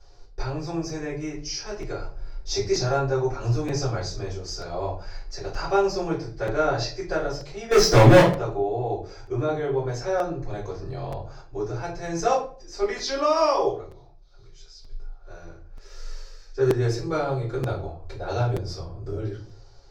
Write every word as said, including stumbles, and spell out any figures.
방송 새내기 슈아디가 식디 잘한다고 방송에서 말씀해 줬어요. 제가 타 방송을 듣다가 식디 따라서 케이비에스 넘어왔다고 음악 앨범에 사연 보냈거든요. 모두 하트 핸즈업 소리 질러! 라고 남겨주셨습니다. 자, 이제 생방이 끝나고 이렇게 나가면서 늘